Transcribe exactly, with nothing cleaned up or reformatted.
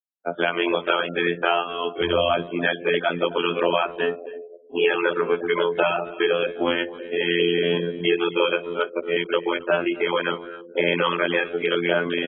Flamengo estaba interesado, pero al final se decantó por otro base. Y era una propuesta que me gustaba, pero después, eh, viendo todas las otras propuestas, dije, bueno, eh, no, en realidad yo quiero quedarme